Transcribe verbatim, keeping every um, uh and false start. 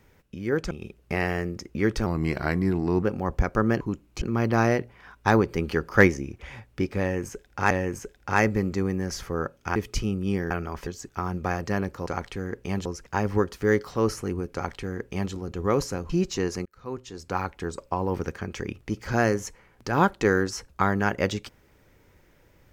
you're telling me, and you're telling me I need a little bit more peppermint in my diet, I would think you're crazy, because I, as I've been doing this for fifteen years. I don't know if there's on Bioidentical, Doctor Angela's. I've worked very closely with Doctor Angela DeRosa, who teaches and coaches doctors all over the country, because doctors are not educated.